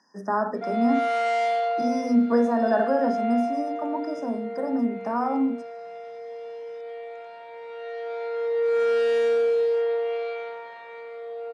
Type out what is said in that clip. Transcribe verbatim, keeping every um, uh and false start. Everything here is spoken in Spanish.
Estaba pequeña y, pues, a lo largo de los años sí como que se ha incrementado mucho.